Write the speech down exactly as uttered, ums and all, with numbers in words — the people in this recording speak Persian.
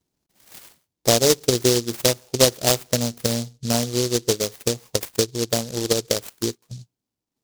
برای پیدا دیشب خوب است عرض کنم که من روز گذشته خواسته بودم او را دستگیر کنم.